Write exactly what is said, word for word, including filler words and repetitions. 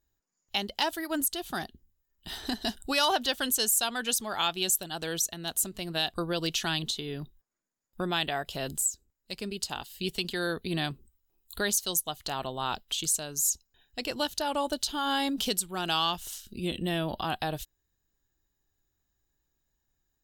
And everyone's different. We all have differences. Some are just more obvious than others, and that's something that we're really trying to remind our kids. It can be tough. You think you're, you know, Grace feels left out a lot. She says, I get left out all the time. Kids run off, you know, at a